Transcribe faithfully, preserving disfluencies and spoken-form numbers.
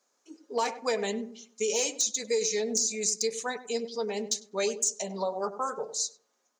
Like women, the age divisions use different implement weights and lower hurdles.